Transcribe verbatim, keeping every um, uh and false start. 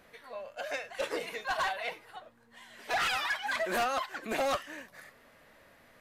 Eko. No, no.